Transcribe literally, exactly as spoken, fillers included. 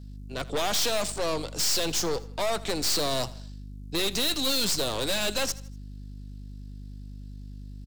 Naquasha from Central Arkansas. They did lose, though, and that, that's